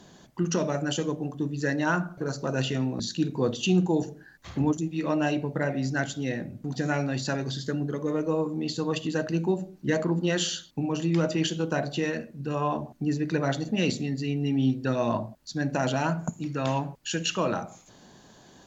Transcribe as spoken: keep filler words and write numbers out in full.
kluczowa z naszego punktu widzenia, która składa się z kilku odcinków. Umożliwi ona i poprawi znacznie funkcjonalność całego systemu drogowego w miejscowości Zaklików, jak również umożliwi łatwiejsze dotarcie do niezwykle ważnych miejsc, między innymi do cmentarza i do przedszkola.